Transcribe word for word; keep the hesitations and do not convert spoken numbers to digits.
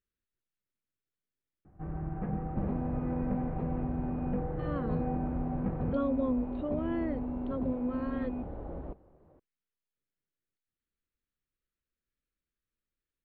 ค่ะเรามองเพราะว่าเรามองว่า